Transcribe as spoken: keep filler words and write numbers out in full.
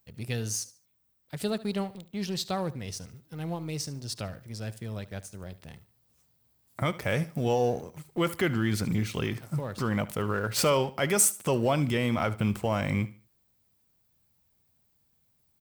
because I feel like we don't usually start with Mason, and I want Mason to start because I feel like that's the right thing. Okay, well, with good reason, usually bring up the rear. So I guess the one game I've been playing